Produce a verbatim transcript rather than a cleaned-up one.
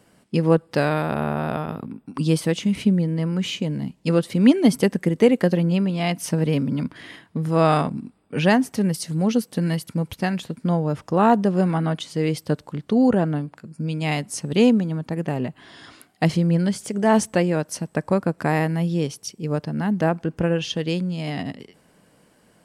И вот э, есть очень феминные мужчины. И вот феминность — это критерий, который не меняется со временем. В женственность, в мужественность мы постоянно что-то новое вкладываем, оно очень зависит от культуры, оно как бы меняется со временем и так далее. А феминность всегда остается такой, какая она есть. И вот она, да, про расширение